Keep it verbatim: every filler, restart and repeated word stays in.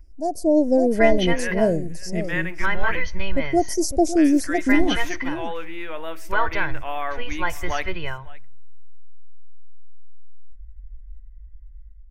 That's all very well and explained. So. Amen and good My morning. Mother's name is. What's the special use of Francesca. With all of you. I love starting well done. Our Please like this like video.